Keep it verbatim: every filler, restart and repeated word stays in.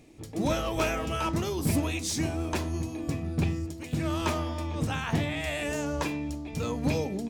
Well, wear my blue suede shoes because I have the wool.